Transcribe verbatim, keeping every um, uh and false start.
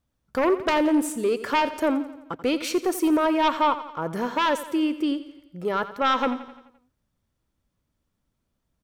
account balance लेखार्थम् अपेक्षितसीमायाः अधः अस्ति इति ज्ञात्वाहम्